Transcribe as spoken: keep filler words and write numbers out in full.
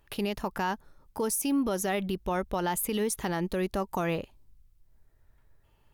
দক্ষিণে থকা কোচিম বজাৰ দ্বীপৰ পলাচীলৈ স্থানান্তৰিত কৰে।